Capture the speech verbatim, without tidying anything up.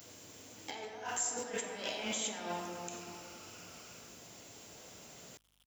Ella, Superdry and Shell.